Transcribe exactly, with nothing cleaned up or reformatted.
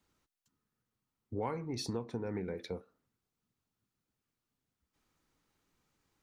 Wine is not an emulator.